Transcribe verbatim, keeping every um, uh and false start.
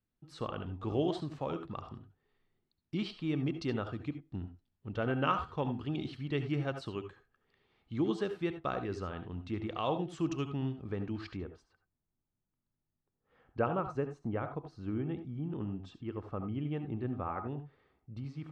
zu einem großen Volk machen. Ich gehe mit dir nach Ägypten, und deine Nachkommen bringe ich wieder hierher zurück. Josef wird bei dir sein und dir die Augen zudrücken, wenn du stirbst.« Danach setzten Jakobs Söhne ihn und ihre Familien in den Wagen, die sie